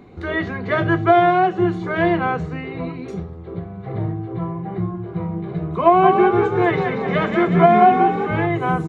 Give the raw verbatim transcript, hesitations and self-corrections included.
Station, catch the fastest train I see. Going to the station, catch the fastest train I see.